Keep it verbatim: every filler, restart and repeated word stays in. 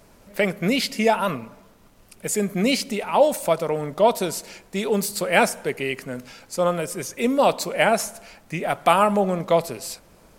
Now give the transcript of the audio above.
fängt nicht hier an. Es sind nicht die Aufforderungen Gottes, die uns zuerst begegnen, sondern es ist immer zuerst die Erbarmungen Gottes.